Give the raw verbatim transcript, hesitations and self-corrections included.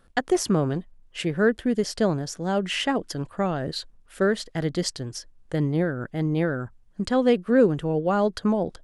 At this moment, she heard through the stillness loud shouts and cries, first at a distance, then nearer and nearer, until they grew into a wild tumult.